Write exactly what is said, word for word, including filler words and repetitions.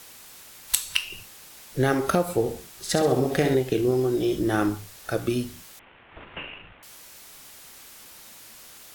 Nam kafo sawa mokene kiluongo ni nam kabich.